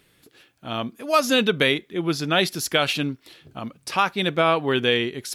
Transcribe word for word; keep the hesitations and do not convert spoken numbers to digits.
Um, it wasn't a debate. It was a nice discussion, um, talking about where they